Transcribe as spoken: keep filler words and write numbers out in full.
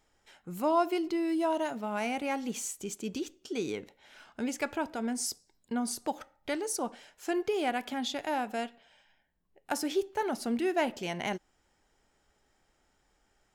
Vad vill du göra? Vad är realistiskt i ditt liv? Om vi ska prata om en, någon sport eller så, fundera kanske över, alltså hitta något som du verkligen älskar.